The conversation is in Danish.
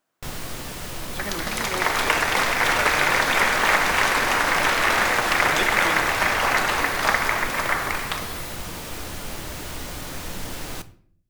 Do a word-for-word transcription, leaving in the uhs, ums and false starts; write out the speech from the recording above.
Så kan du lige nå.